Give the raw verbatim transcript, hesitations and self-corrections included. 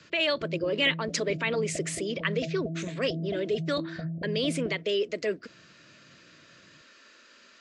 fail, but they go again until they finally succeed, and they feel great. You know, they feel amazing that they that they're